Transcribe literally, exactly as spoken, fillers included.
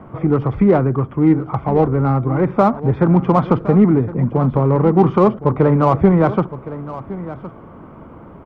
filosofía de construir a favor de la naturaleza, de ser mucho más sostenible en cuanto a los recursos, porque la innovación y la sostenibilidad